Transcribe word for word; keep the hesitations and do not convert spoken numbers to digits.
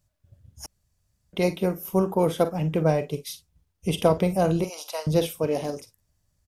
Take your full course of antibiotics. Stopping early is dangerous for your health.